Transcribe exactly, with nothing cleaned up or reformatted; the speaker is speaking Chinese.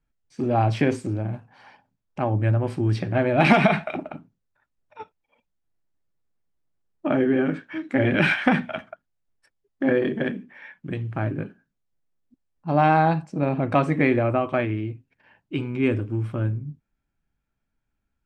是啊，确实啊，但我没有那么肤浅那边了，那边可以可以可以，明白的。好啦，真的很高兴可以聊到关于音乐的部分。